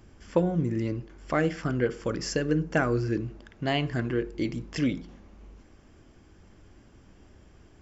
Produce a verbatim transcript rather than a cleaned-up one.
four million five hundred forty seven thousand nine hundred eighty three